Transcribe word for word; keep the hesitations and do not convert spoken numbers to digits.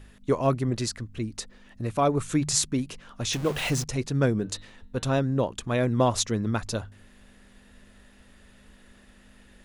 Your argument is complete, and if I were free to speak, I should not hesitate a moment, but I am not my own master in the matter.